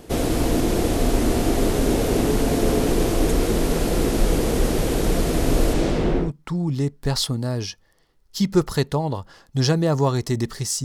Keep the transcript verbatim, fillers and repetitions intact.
Tous les personnages. Qui peut prétendre ne jamais avoir été dépressif ?